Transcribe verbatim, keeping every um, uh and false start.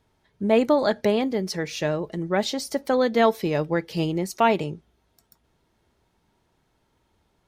Mabel abandons her show and rushes to Philadelphia where Kane is fighting.